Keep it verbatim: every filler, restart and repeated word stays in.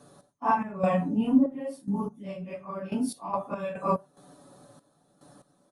However, numerous bootleg recordings offer a